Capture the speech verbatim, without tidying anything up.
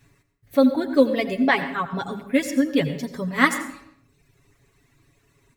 Phần cuối cùng là những bài học mà ông Chris hướng dẫn cho Thomas.